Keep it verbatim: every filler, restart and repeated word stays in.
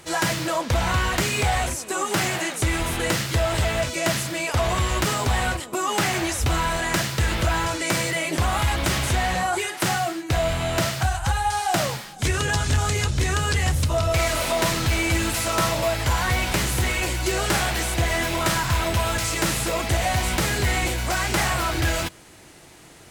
Like nobody else, the way that you flip your hair gets me overwhelmed. But when you smile at the ground, it ain't hard to tell. You don't know, oh, oh, you don't know you're beautiful. If only you saw what I can see, you'll understand why I want you so desperately. Right now I'm looking